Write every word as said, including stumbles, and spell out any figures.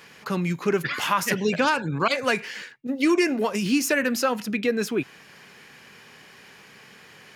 outcome you could have possibly gotten, right? Like, you didn't want, he said it himself to begin this week.